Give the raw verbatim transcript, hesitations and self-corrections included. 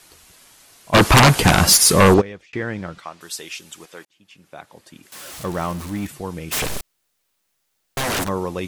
Our podcasts are a way of sharing our conversations with our teaching faculty around reformation, our relationship